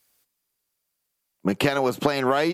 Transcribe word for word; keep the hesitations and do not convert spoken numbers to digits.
McKenna was playing right.